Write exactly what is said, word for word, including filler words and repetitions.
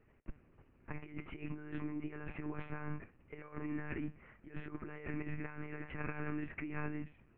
Aquell xic no desmentia la seua sang, era ordinari, i el seu plaer més gran era xerrar amb les criades.